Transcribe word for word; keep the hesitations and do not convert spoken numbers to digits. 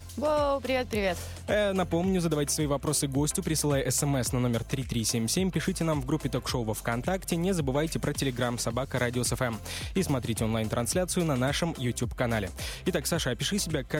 Воу, привет-привет. Э, напомню, задавайте свои вопросы гостю, присылая смс на номер три три семь семь, пишите нам в группе ток-шоу во ВКонтакте, не забывайте про телеграм собака радиос эф эм и смотрите онлайн-трансляцию на нашем YouTube-канале. Итак, Саша, опиши себя как